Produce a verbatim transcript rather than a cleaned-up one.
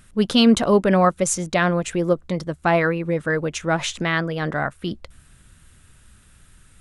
We came to open orifices down which we looked into the fiery river which rushed madly under our feet.